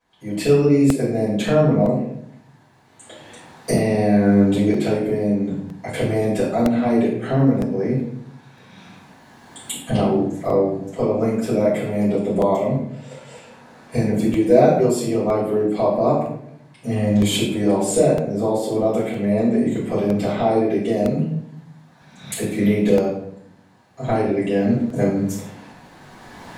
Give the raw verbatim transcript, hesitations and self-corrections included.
utilities, and then terminal, and you could type in a command to unhide it permanently, and I'll, I'll put a link to that command at the bottom. And if you do that, you'll see your library pop up, and you should be all set. There's also another command that you can put in to hide it again, if you need to hide it again. And